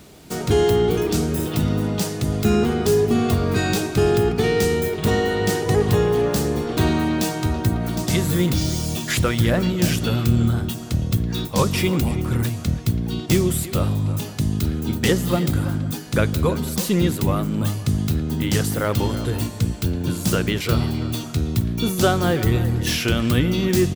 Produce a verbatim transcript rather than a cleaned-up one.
Извини, что я нежданно, очень мокрый и устал, без звонка, как гость незваный, я с работы забежал. Занавешенный вид